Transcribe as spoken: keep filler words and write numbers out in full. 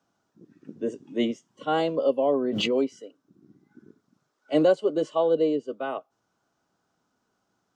the, the time of our rejoicing. And that's what this holiday is about.